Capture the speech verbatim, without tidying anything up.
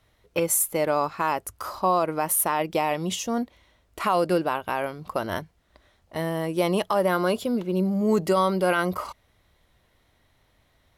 استراحت، کار و سرگرمیشون تعادل برقرار میکنن. یعنی آدمایی که میبینی مدام دارن